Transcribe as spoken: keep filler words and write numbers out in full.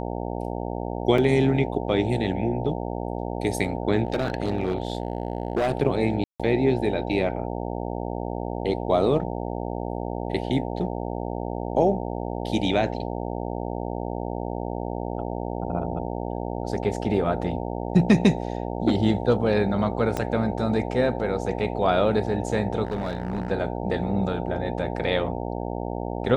¿Cuál es el único país en el mundo que se encuentra en los cuatro hemisferios de la Tierra? ¿Ecuador, Egipto o Kiribati? Ah, no sé qué es Kiribati. Y Egipto, pues no me acuerdo exactamente dónde queda, pero sé que Ecuador es el centro como del, mu- de la- del mundo, del planeta, creo. Creo